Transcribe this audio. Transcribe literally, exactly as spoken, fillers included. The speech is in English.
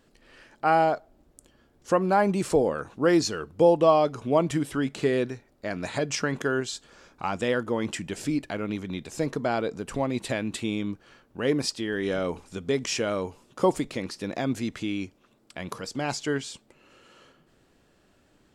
Uh, from ninety-four, Razor, Bulldog, one two three Kid, and the Head Shrinkers. Uh, they are going to defeat, I don't even need to think about it, the twenty ten team, Rey Mysterio, The Big Show, Kofi Kingston, M V P, and Chris Masters.